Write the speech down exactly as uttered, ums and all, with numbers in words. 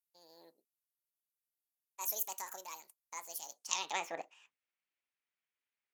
Mhmm, adesso rispetto a Kobe Bryant, palazzo dei Ceri, cioè veramente robe assurde.